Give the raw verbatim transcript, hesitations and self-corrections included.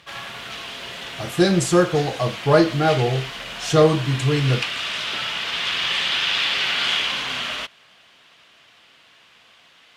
A thin circle of bright metal showed between the